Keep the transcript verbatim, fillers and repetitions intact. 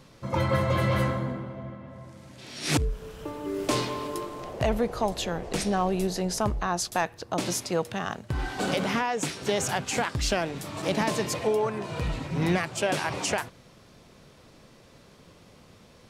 Every culture is now using some aspect of the steel pan. It has this attraction. It has its own natural attraction.